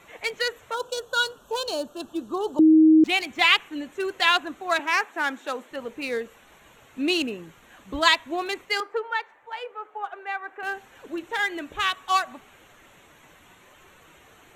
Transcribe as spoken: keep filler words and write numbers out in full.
and just focus on tennis. If you Google Janet Jackson, the two thousand four halftime show still appears, meaning black woman still too much flavor for America. We turn them pop art